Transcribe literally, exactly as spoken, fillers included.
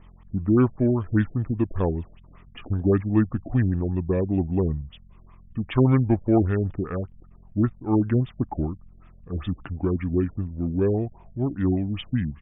He therefore hastened to the palace to congratulate the queen on the Battle of Lens, determined beforehand to act with or against the court, as his congratulations were well or ill received.